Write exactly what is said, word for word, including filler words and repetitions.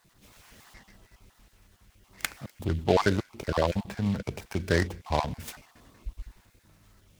The boy looked around him at the date palms.